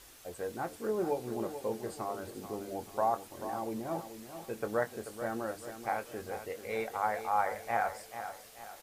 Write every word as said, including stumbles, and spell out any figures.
I said, and that's really what we want to focus on as we go more proximally. Now we know that the rectus femoris attaches at the A I I S